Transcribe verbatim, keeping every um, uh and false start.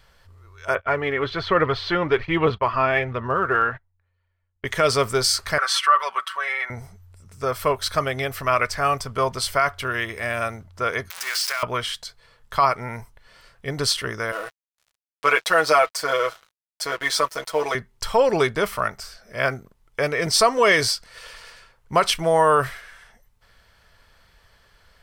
I, I mean, it was just sort of assumed that he was behind the murder because of this kind of struggle between the folks coming in from out of town to build this factory and the, the established cotton industry there. But it turns out to to be something totally, totally different. And and in some ways, much more